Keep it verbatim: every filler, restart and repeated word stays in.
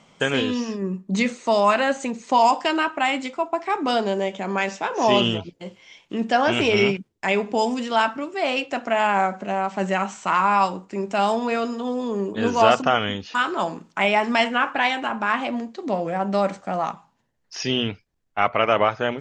Entendo isso. Sim, de fora, assim, foca na praia de Copacabana, né? Que é a mais famosa, Sim. né? Então, assim, Uhum. ele, aí o povo de lá aproveita pra, pra fazer assalto. Então, eu não, não gosto muito de Exatamente. lá, não. Aí, mas na Praia da Barra é muito bom. Eu adoro ficar lá. Sim. A Praia da Barra é